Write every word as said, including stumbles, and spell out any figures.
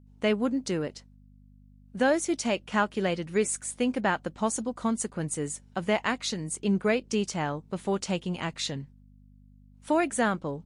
they wouldn't do it. Those who take calculated risks think about the possible consequences of their actions in great detail before taking action. For example,